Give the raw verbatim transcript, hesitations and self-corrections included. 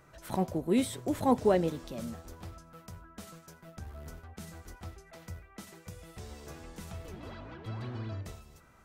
franco-russe ou franco-américaine.